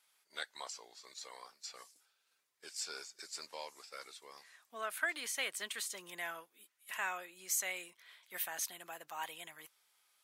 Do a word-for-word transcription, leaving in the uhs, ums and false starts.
neck muscles and so on. So it's uh, it's involved with that as well. Well, I've heard you say it's interesting, you know, how you say you're fascinated by the body and everything.